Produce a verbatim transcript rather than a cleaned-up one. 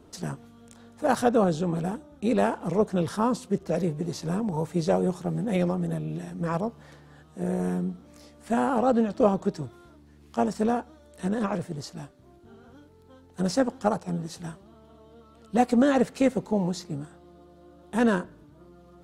الإسلام. فأخذوها الزملاء إلى الركن الخاص بالتعريف بالإسلام، وهو في زاوية أخرى من أيضا من المعرض، فأرادوا أن يعطوها كتب. قالت لا، أنا أعرف الإسلام، أنا سبق قرأت عن الإسلام، لكن ما أعرف كيف أكون مسلمة. أنا